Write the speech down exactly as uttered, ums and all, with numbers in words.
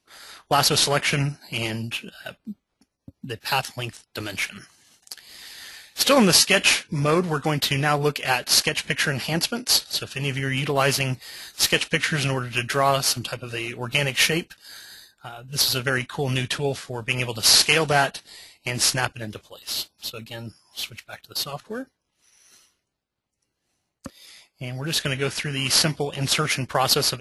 lasso selection and uh, the path length dimension. Still in the sketch mode, we're going to now look at sketch picture enhancements. So if any of you are utilizing sketch pictures in order to draw some type of a organic shape, uh, this is a very cool new tool for being able to scale that and snap it into place. So again, switch back to the software. And we're just going to go through the simple insertion process of